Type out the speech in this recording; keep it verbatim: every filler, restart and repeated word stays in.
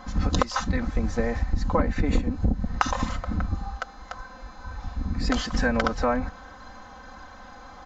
put these them things there. It's quite efficient. It seems to turn all the time.